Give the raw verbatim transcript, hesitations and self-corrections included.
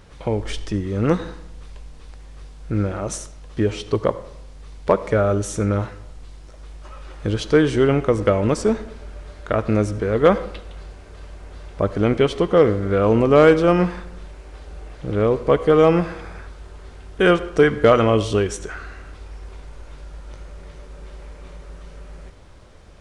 aukštyn mes pieštuką pakelsime. Ir štai žiūrim, kas gaunasi. Katinas bėga. Pakeliam pieštuką, vėl nuleidžiam. Vėl pakeliam. Ir taip galima žaisti.